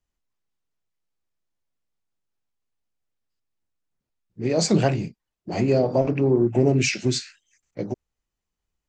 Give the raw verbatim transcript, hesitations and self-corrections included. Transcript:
هي اصلا غاليه، ما هي برضو الجونه مش رخيصه.